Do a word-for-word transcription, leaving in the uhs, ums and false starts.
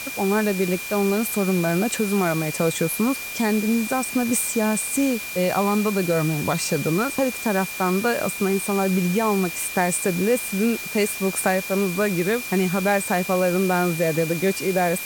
onlarla birlikte onların sorunlarına çözüm aramaya çalışıyorsunuz. Kendinizi aslında bir siyasi e, alanda da görmeye başladınız. Her iki taraftan da aslında insanlar bilgi almak isterse bile sizin Facebook sayfanıza girip hani haber sayfalarından ziyade ya da göç idaresi